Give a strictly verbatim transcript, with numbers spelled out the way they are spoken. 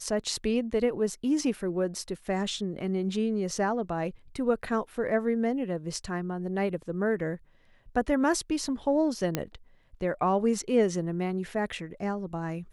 such speed that it was easy for Woods to fashion an ingenious alibi to account for every minute of his time on the night of the murder. But there must be some holes in it. There always is in a manufactured alibi.